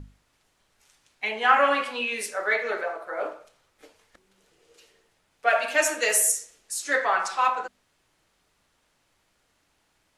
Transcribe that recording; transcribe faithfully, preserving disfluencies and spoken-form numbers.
And not only can you use a regular Velcro, but because of this strip on top of the